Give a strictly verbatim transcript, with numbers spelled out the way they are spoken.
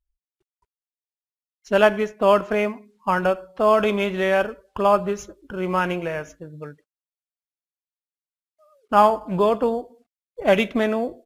Select this third frame on the third image layer, close this remaining layers visibility. Now go to edit menu